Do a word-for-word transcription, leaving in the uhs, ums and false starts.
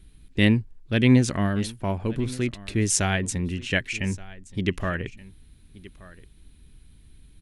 Then, letting his arms fall hopelessly to his sides in dejection, he departed.